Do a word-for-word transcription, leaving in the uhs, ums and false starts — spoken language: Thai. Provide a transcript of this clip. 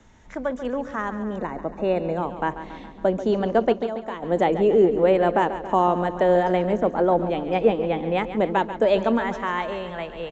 คือบางทีลูกค้ามันมีหลายประเภทนึกออกปะบางทีมันก็ไปเกี่ยวกาดมาจากที่อื่นเว้ยแล้วแบบพอมาเจออะไรไม่สบอารมณ์อย่างเงี้ยอย่างอย่างเนี้ยเหมือนแบบตัวเองก็มาช้าเองอะไรเอง